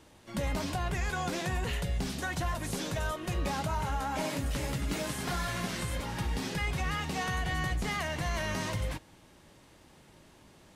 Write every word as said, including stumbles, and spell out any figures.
내 맘만으로는 널 잡을 수가 없는가 봐. And can you smile? 내가 가라잖아.